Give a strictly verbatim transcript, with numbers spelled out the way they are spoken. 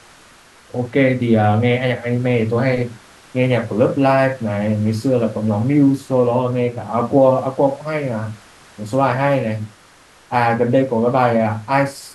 Ok thì à, nghe nhạc anime thì tôi hay nghe nhạc của Love Live này, ngày xưa là có nhóm Muse, sau đó nghe cả Aqua Aqua cũng hay, là một số bài hay này. À gần đây có cái bài à, Ice